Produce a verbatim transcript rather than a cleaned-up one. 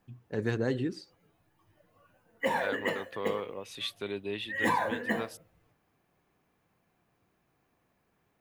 É verdade isso? É, mano, eu, tô, eu assisto ele desde dois mil e dezessete.